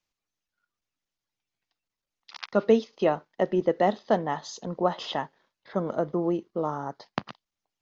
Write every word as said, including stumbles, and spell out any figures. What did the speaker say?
Gobeithio y bydd y berthynas yn gwella rhwng y ddwy wlad.